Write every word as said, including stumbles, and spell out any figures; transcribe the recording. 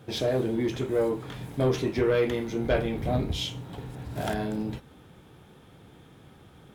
Sales, and we used to grow mostly geraniums and bedding plants, and